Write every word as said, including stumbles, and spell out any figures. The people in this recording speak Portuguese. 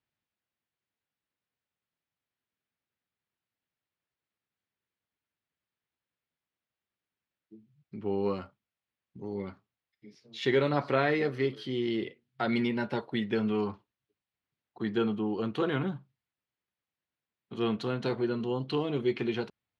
Boa, boa. Chegando na praia, vê que a menina tá cuidando cuidando do Antônio, né? O Antônio tá cuidando do Antônio, vê que ele já